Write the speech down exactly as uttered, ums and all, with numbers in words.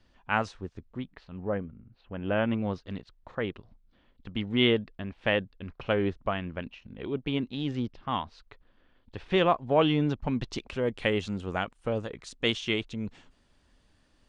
as with the Greeks and Romans, when learning was in its cradle. To be reared and fed and clothed by invention, it would be an easy task to fill up volumes upon particular occasions without further expatiating